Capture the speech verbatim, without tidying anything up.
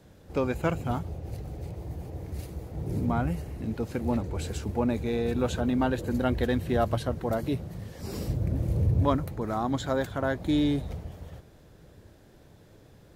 de zarza, vale, entonces bueno, pues se supone que los animales tendrán querencia a pasar por aquí. Bueno, pues la vamos a dejar aquí